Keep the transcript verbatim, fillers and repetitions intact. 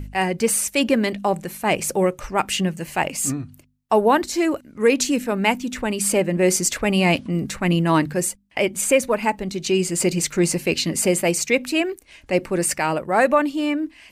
a disfigurement of the face or a corruption of the face. Mm. I want to read to you from Matthew twenty-seven, verses twenty-eight and twenty-nine, because it says what happened to Jesus at his crucifixion. It says they stripped him, they put a scarlet robe on him,